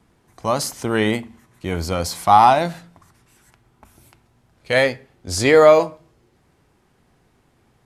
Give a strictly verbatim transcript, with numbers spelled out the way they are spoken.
plus three gives us five. Okay, zero